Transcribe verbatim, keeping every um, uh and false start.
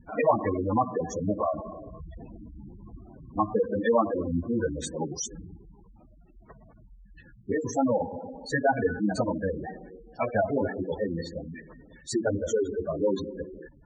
Evankeliumin ja Matteuksen mukaan. Matteuksen evankeliumin kuudennesta luvusta. Jeesus sanoo, se tähden minä sanon teille, älkää huolehtiko hengestänne, sitä mitä söisitte tai joisitte,